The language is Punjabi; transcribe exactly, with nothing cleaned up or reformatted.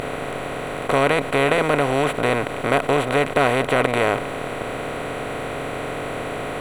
ਖੌਰੇ ਕਿਹੜੇ ਮਨਹੂਸ ਦਿਨ ਮੈਂ ਉਸ ਦੇ ਢਾਹੇ ਚੜ੍ਹ ਗਿਆ।